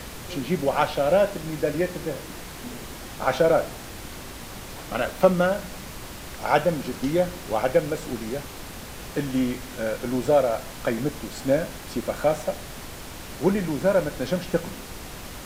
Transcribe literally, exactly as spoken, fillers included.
باش نجيبوا عشرات الميداليات الذهبية، عشرات. معناها فما عدم جدية وعدم مسؤولية اللي الوزارة قيمته سنة بصفة خاصة، واللي الوزارة ما تنجمش تقبل.